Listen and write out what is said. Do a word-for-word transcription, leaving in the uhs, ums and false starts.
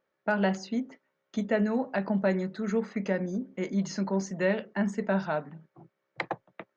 Par la suite, Kitano accompagne toujours Fukami et ils se considèrent inséparables.